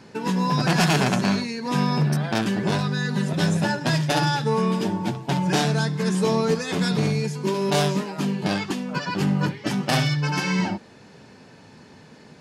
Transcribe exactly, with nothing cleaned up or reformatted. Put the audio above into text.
No me gusta ser dejado. ¿Será que soy de Jalisco?